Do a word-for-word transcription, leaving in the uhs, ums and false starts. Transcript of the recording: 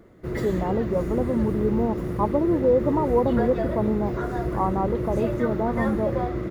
என்னால் எவ்வளவு முடியுமோ அவ்வளவு வேகமாக ஓட முயற்சி பண்ணினேன். ஆனாலும் கடைசியாக தான் வந்தேன்.